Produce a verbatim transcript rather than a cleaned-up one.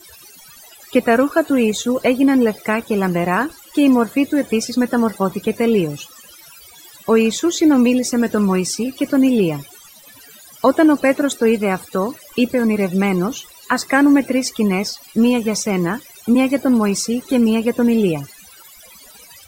Και τα ρούχα του Ιησού έγιναν λευκά και λαμπερά και η μορφή του επίσης μεταμορφώθηκε τελείως. Ο Ιησούς συνομίλησε με τον Μωυσή και τον Ηλία. Όταν ο Πέτρος το είδε αυτό, είπε ονειρευμένος, «Ας κάνουμε τρεις σκηνές, μία για σένα, μία για τον Μωυσή και μία για τον Ηλία».